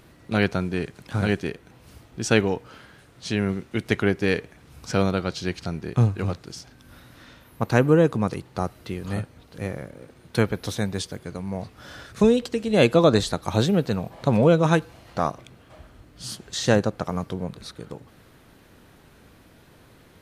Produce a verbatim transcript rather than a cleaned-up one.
投げたんで、はい、投げてで最後チーム打ってくれてサヨナラ勝ちできたんで、うんうん、よかったです、まあ、タイブレークまで行ったっていうね、はいえー、トヨペット戦でしたけども雰囲気的にはいかがでしたか。初めての多分大矢が入った試合だったかなと思うんですけど。